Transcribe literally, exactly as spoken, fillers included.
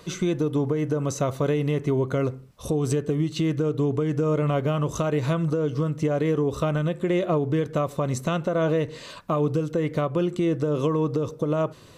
شوې د دوبۍ د مسافرۍ نیت یې وکړ خو زیاتوي چې د دوبۍ د رڼاګانو ښار هم د ژوند تیارې روښانه نه کړې او بیرته افغانستان ته راغی او دلته کابل کې د غړو د ښکلا